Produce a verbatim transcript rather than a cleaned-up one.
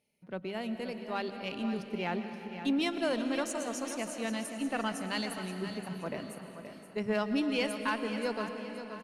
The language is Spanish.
propiedad intelectual e industrial y miembro de numerosas asociaciones internacionales en lingüística forense. Desde dos mil diez ha atendido con